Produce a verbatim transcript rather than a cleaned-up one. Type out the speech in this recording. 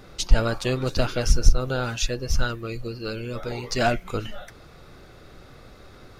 توجه متخصصان ارشد سرمایه‌گذاری را به این جلب کنید.